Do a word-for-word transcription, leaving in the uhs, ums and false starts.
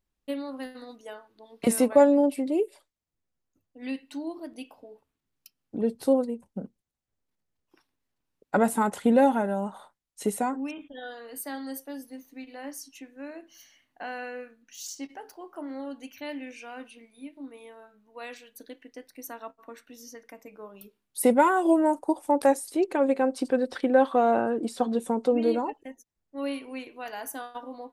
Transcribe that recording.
Vraiment, vraiment bien. Donc, Et euh, c'est quoi le ouais, nom du livre? Le Tour des Crocs. Le Tour des Crocs. Ah bah c'est un thriller alors, c'est ça? Oui, c'est un, c'est un espèce de thriller, si tu veux. Euh, je sais pas trop comment décrire le genre du livre, mais euh, ouais, je dirais peut-être que ça rapproche plus de cette catégorie. C'est pas un roman court fantastique avec un petit peu de thriller, euh, histoire de fantômes Oui, dedans? peut-être. Oui, oui, voilà, c'est un roman